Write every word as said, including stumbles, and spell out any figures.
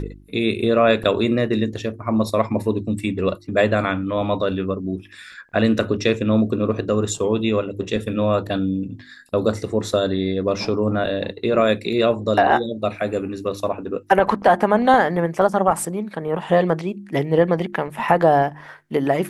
ايه ايه رايك، او ايه النادي اللي انت شايف محمد صلاح المفروض يكون فيه دلوقتي، بعيدا عن ان هو مضى ليفربول؟ هل انت كنت شايف ان هو ممكن يروح الدوري السعودي، ولا كنت شايف ان هو كان لو جات له فرصه لبرشلونه؟ ايه رايك، ايه افضل ايه افضل حاجه بالنسبه لصلاح دلوقتي؟ انا كنت اتمنى ان من ثلاث اربع سنين كان يروح ريال مدريد، لان ريال مدريد كان في حاجه للعيب